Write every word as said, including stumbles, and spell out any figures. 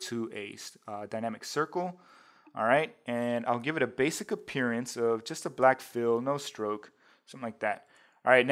to a uh, dynamic circle. All right, and I'll give it a basic appearance of just a black fill, no stroke, something like that. All right,